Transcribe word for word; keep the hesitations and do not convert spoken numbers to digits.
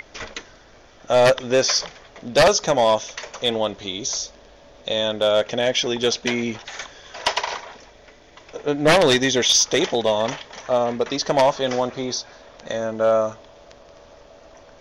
Uh, this does come off in one piece, and uh, can actually just be, normally these are stapled on, um, but these come off in one piece, and uh,